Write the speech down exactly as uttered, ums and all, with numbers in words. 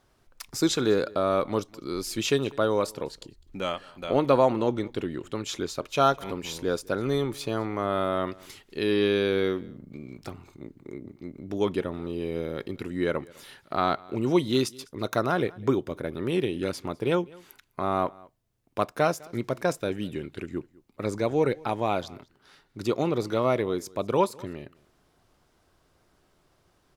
Слышали, может, священник Павел Островский? Да, да. Он давал много интервью, в том числе Собчак, в том числе остальным всем и, там, блогерам и интервьюерам. У него есть на канале, был, по крайней мере, я смотрел, подкаст, не подкаст, а видеоинтервью, разговоры о важном, где он разговаривает с подростками